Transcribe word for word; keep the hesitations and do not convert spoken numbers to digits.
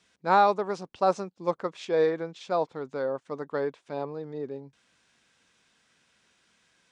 Now there was a pleasant look of shade and shelter there for the great family meeting.